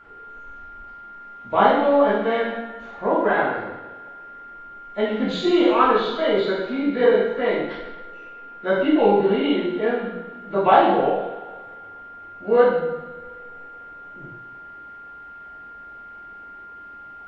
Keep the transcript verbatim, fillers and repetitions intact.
Bible and then programming. And you can see on his face that he didn't think that people who believed in the Bible would